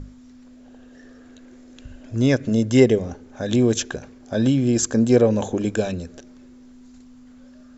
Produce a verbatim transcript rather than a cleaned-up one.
нет не дерево оливочка оливия искандеровна хулиганит